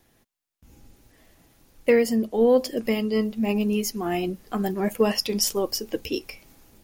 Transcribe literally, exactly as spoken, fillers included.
There is an old, abandoned manganese mine on the northwestern slopes of the peak.